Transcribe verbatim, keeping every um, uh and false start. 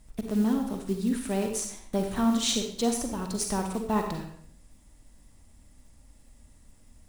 At the mouth of the Euphrates, they found a ship just about to start for Baghdad.